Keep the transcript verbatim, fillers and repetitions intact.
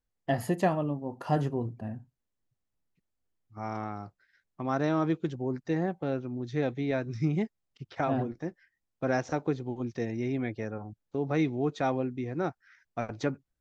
ऐसे चावलों को खज बोलते हैं। हाँ, हमारे यहाँ भी कुछ बोलते हैं पर मुझे अभी याद नहीं है कि क्या हाँ। बोलते हैं। पर ऐसा कुछ बोलते हैं, यही मैं कह रहा हूँ। तो भाई वो चावल भी है ना। और जब